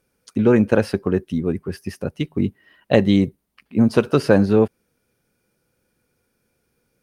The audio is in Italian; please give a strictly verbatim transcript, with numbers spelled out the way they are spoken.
il loro interesse collettivo di questi stati qui è di, in un certo senso,